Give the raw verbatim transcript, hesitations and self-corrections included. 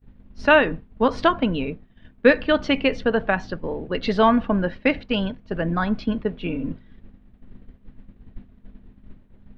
So, what's stopping you? Book your tickets for the festival, which is on from the fifteenth to the nineteenth of June.